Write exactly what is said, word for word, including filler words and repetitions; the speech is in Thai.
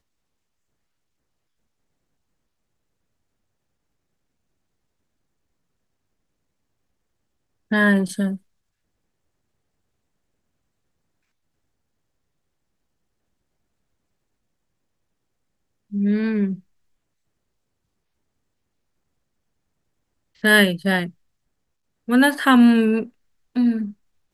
ใช่ใช่อืมใช่ใช่วัฒนธรรมอืม